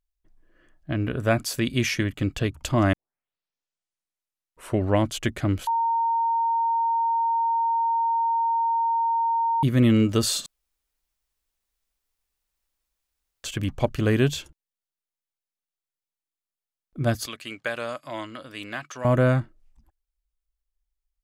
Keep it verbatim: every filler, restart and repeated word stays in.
And that's the issue. It can take time for routes to come. Even in this to be populated. That's looking better on the N A T router.